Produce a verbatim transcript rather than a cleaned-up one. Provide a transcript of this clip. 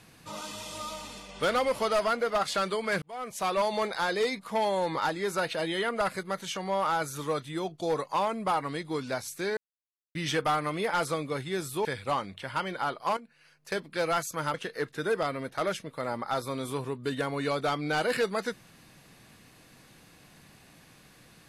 به نام خداوند بخشنده و مهربان. سلام علیکم. علی زکریایی هم در خدمت شما از رادیو قرآن، برنامه گلدسته، ویژه برنامه اذانگاهی ظهر تهران که همین الان طبق رسم هم که ابتدای برنامه تلاش میکنم اذان ظهر رو بگم و یادم نره خدمت